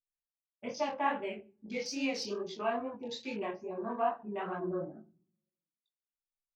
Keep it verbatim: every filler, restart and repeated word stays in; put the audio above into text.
Esa tarde, Jessie es inusualmente hostil hacia Nova y la abandona.